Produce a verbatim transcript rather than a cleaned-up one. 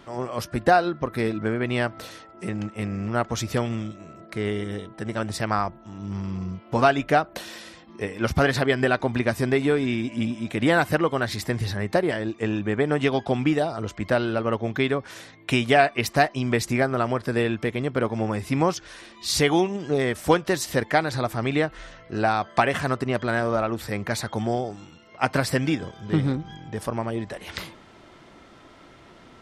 un hospital porque el bebé venía en, en una posición que técnicamente se llama mmm, podálica. Eh, los padres sabían de la complicación de ello y, y, y querían hacerlo con asistencia sanitaria. El, el bebé no llegó con vida al hospital Álvaro Cunqueiro, que ya está investigando la muerte del pequeño, pero como decimos, según eh, fuentes cercanas a la familia, la pareja no tenía planeado dar a luz en casa, como ha trascendido de, uh-huh. de forma mayoritaria.